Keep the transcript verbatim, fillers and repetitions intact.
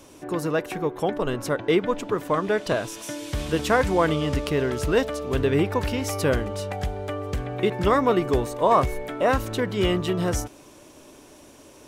vehicle's electrical components are able to perform their tasks. The charge warning indicator is lit when the vehicle key is turned. It normally goes off after the engine has